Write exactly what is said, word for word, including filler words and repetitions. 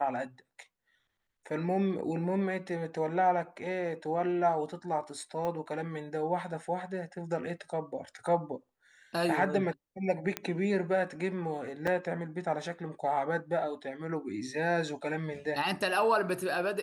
على قدك. فالمهم والمهم إيه ت- تولع لك ايه تولع وتطلع تصطاد وكلام من ده، واحدة في واحدة تفضل ايه تكبر تكبر ايوه لحد ما ايوه. تعمل لك بيت كبير بقى، تجيب م- لا تعمل بيت على شكل مكعبات بقى وتعمله بإزاز وكلام من ده. يعني انت الاول بتبقى بادئ